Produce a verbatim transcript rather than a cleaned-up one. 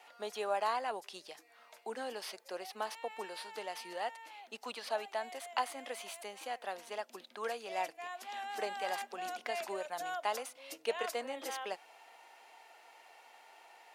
Me llevará a La Boquilla, uno de los sectores más populosos de la ciudad y cuyos habitantes hacen resistencia a través de la cultura y el arte frente a las políticas gubernamentales que pretenden desplazar